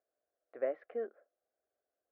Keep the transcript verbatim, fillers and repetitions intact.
Dvaskhed